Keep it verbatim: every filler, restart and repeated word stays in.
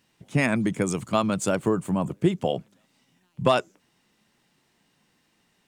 I can because of comments I've heard from other people. But